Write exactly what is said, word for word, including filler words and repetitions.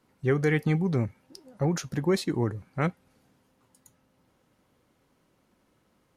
Я ударять не буду, а лучше пригласи Олю, а?